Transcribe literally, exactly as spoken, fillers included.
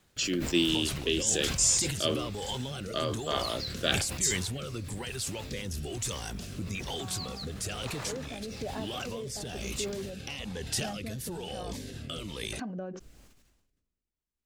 to the basics of, of uh, that. Experience one of the greatest rock bands of all time with the ultimate Metallica tribute, live on stage, and Metallica for all, only.